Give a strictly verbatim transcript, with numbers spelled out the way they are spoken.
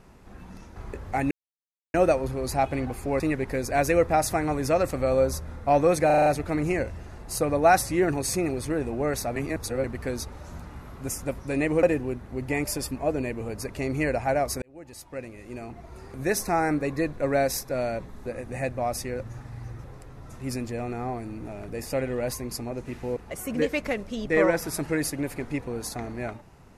I know that was what was happening before, because as they were pacifying all these other favelas, all those guys were coming here. So the last year in Hosina was really the worst. I mean, because this, the, the neighborhood would with gangsters from other neighborhoods that came here to hide out, so they were just spreading it, you know. This time they did arrest uh, the, the head boss here. He's in jail now, and uh, they started arresting some other people. Significant they, people. They arrested some pretty significant people this time, yeah.